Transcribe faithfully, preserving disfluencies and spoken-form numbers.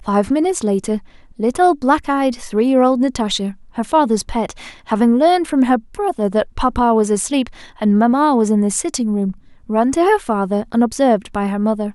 Five minutes later, little black-eyed three-year-old Natasha, her father's pet, having learned from her brother that Papa was asleep and Mama was in the sitting room, ran to her father unobserved by her mother.